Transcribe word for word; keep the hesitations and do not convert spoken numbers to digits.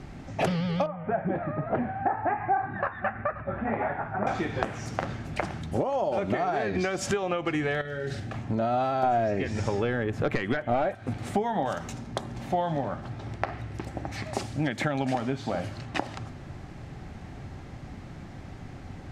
Oh, okay, I suck at this. Whoa, okay, nice. No, still nobody there. Nice. It's getting hilarious. Okay, we got all right. four more. Four more. I'm going to turn a little more this way.